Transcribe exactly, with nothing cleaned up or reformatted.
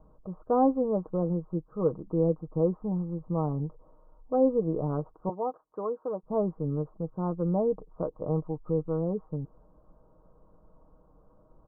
Disguising as well as he could the agitation of his mind, Waverley asked for what joyful occasion Miss Mac Ivor made such ample preparation.